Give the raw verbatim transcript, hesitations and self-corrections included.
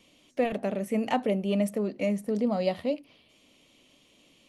Experta, recién aprendí en este, ul- en este último viaje